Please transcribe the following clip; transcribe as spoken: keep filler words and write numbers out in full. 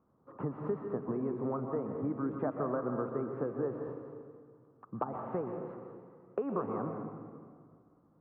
Consistently is one thing. Hebrews chapter eleven verse eight says this, by faith, Abraham,